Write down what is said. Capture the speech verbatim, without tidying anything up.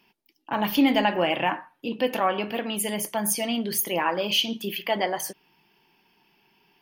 Alla fine della guerra, il petrolio permise l'espansione industriale e scientifica della società.